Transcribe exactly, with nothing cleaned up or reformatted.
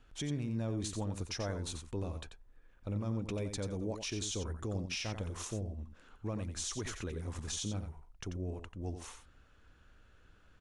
Soon he nosed one of the trails of blood, and a moment later the watchers saw a gaunt shadow form running swiftly over the snow toward Wolf.